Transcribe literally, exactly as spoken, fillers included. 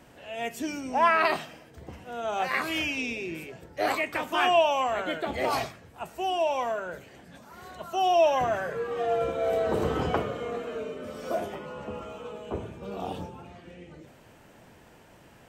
Uh, two. Ah. Uh, three. I get the four. I get the five. A four. A four.